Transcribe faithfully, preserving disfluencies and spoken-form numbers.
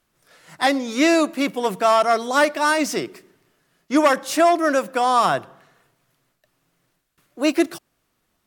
And you, people of God, are like Isaac. You are children of God. We could call